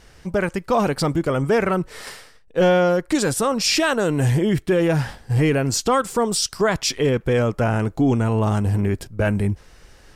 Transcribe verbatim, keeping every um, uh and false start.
peräti kahdeksan pykälän verran. Öö, kyseessä on Shannon-yhtye ja heidän Start From Scratch E P:ltään kuunnellaan nyt bändin